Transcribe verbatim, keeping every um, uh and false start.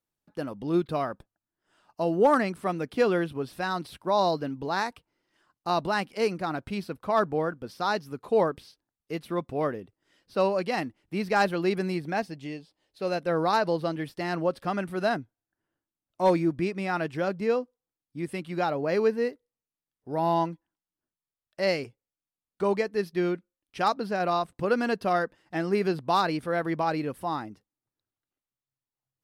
in a blue tarp. A warning from the killers was found scrawled in black, uh, blank ink on a piece of cardboard besides the corpse, it's reported. So again, these guys are leaving these messages so that their rivals understand what's coming for them. Oh, you beat me on a drug deal? You think you got away with it? Wrong. Hey, go get this dude, chop his head off, put him in a tarp, and leave his body for everybody to find.